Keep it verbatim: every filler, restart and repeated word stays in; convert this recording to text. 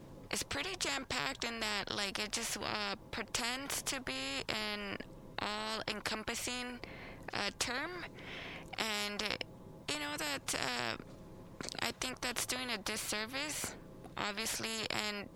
It's pretty jam-packed in that, like, it just uh, pretends to be an all-encompassing uh, term, and you know that uh, I think that's doing a disservice, obviously, and